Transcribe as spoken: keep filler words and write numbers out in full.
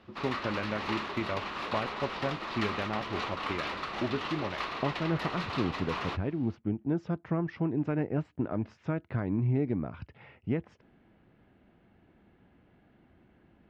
Kalender steht auf zwei Prozent Ziel der NATO-Verkehr. Uwe Simonek. Aus seiner Verachtung für das Verteidigungsbündnis hat Trump schon in seiner ersten Amtszeit keinen Hehl gemacht. Jetzt